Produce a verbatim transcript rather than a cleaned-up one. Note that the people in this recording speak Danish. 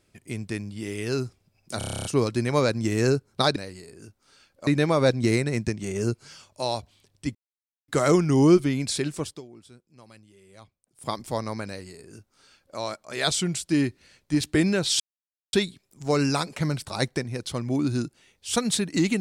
end den jagede. Altså, det er nemmere at være den jagede. Nej, den er jaget. Det er nemmere at være den jagende end den jagede. Og det gør jo noget ved ens selvforståelse, når man jager, frem for når man er jaget. Og, og jeg synes, det, det er spændende at se, hvor langt kan man strække den her tålmodighed. Sådan set ikke